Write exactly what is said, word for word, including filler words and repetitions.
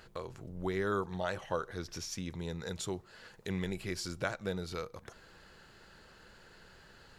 of where my heart has deceived me. And, and so in many cases, that then is a, a